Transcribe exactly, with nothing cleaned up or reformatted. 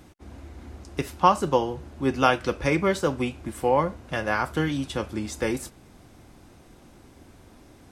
If possible, we'd like the papers a week before and after each of these dates.